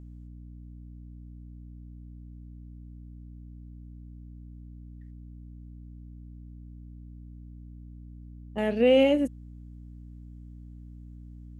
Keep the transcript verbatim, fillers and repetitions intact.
Las redes